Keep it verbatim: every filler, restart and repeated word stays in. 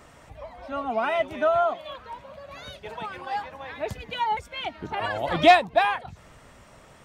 수영아 와야지 더. 열심히 뛰어 열심히. 잘하고 있어. Again back.